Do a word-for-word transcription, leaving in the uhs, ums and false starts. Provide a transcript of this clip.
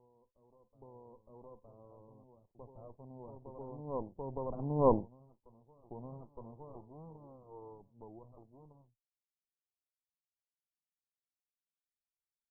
Europa